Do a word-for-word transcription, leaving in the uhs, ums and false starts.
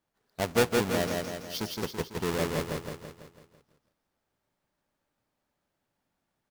a wokół nas wszystko pokryła woda.